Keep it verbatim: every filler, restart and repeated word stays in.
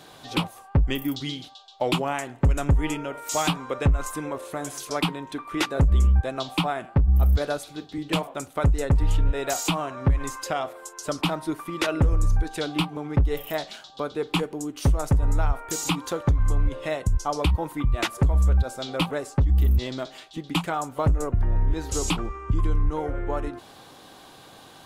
Just maybe weed or wine when I'm really not fine, but then I see my friends struggling to quit that thing, then I'm fine. I better slip it off than fight the addiction later on when it's tough. Sometimes we feel alone, especially when we get hurt, but the people we trust and love, people we talk to when we hurt. Our confidence, comfort us, and the rest you can name them. You become vulnerable, miserable, you don't know what it